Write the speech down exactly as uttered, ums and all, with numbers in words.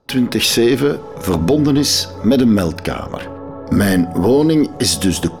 vierentwintig zeven verbonden is met een meldkamer. Mijn woning is dus de